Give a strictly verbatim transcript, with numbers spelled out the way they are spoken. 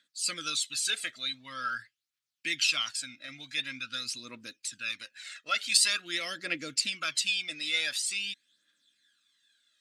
Some of those specifically were big shocks, and, and we'll get into those a little bit today. But like you said, we are going to go team by team in the A F C.